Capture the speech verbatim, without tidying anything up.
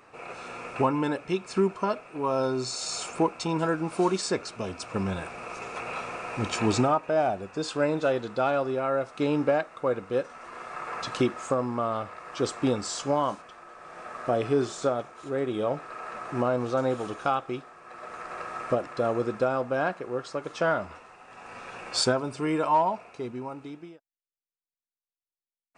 One minute peak throughput was fourteen forty-six bytes per minute, which was not bad. At this range I had to dial the R F gain back quite a bit to keep from uh, just being swamped by his uh, radio. Mine was unable to copy, but uh, with it dialed back it works like a charm. seven three to all, K B one D B.